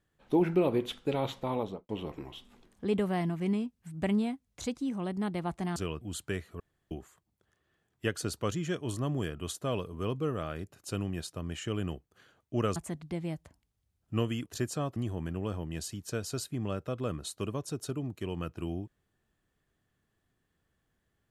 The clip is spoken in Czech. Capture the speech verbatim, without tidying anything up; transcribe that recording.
To už byla věc, která stála za pozornost. Lidové noviny v Brně třetího ledna devatenáctého úspěch Rův. Jak se z Paříže oznamuje, dostal Wilbur Wright cenu města Michelinu. Uraz dvacet devět. Nový třicátého minulého měsíce se svým létadlem sto dvacet sedm kilometrů